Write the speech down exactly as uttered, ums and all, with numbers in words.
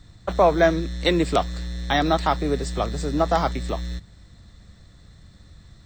A problem in the flock. I am not happy with this flock. This is not a happy flock.